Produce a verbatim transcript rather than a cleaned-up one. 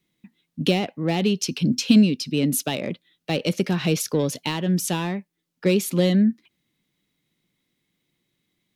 Get ready to continue to be inspired by Ithaca High School's Adam Saar, Grace Lim,